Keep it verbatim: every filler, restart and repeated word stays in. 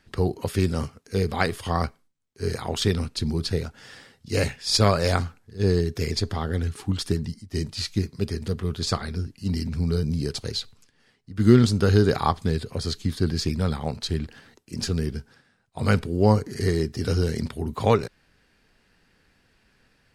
på og finder øh, vej fra øh, afsender til modtager, ja, så er øh, datapakkerne fuldstændig identiske med dem, der blev designet i nitten niogtres. I begyndelsen der hed det ARPANET, og så skiftede det senere navn til internettet. Og man bruger øh, det, der hedder en protokol.